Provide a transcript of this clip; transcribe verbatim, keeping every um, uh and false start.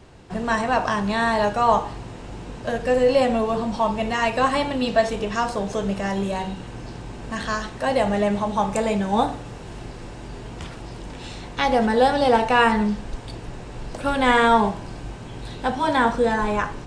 ขึ้นมาให้แบบอ่านง่ายแล้วก็เออก็จะเรียนรู้พร้อมๆกันได้ก็ให้มันมีประสิทธิภาพสูงสุดในการเรียนนะคะก็เดี๋ยวมาเรียนพร้อมๆกันเลยเนาะอ่ะเดี๋ยวมาเริ่มเลยละกัน pronoun แล้ว pronoun คืออะไรอะ